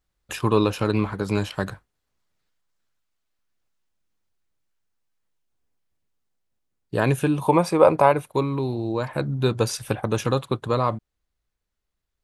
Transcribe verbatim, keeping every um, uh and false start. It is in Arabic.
شهور ولا شهرين ما حجزناش حاجة. يعني في الخماسي بقى انت عارف كله واحد، بس في الحداشرات كنت بلعب